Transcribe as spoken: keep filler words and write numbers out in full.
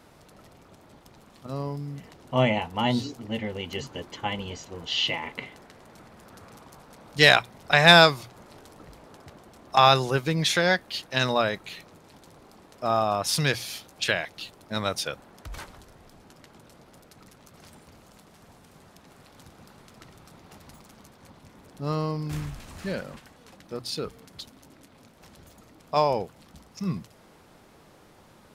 Um. Oh yeah, mine's literally just the tiniest little shack. Yeah, I have a living shack and like uh smith shack, and that's it. Um, yeah, that's it. Oh, hmm.